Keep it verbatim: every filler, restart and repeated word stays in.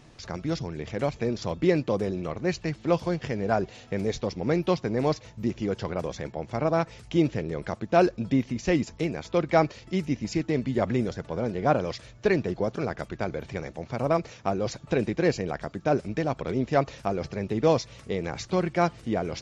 Cambios o un ligero ascenso, viento del nordeste flojo en general. En estos momentos tenemos dieciocho grados en Ponferrada, quince en León capital, dieciséis en Astorga y diecisiete en Villablino. Se podrán llegar a los treinta y cuatro en la capital berciana de Ponferrada, a los treinta y tres en la capital de la provincia, a los treinta y dos en Astorga y a los